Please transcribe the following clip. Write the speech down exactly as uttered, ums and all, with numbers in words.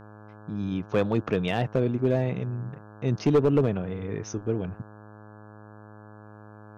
Y fue muy premiada esta película en, en Chile, por lo menos. Es súper buena.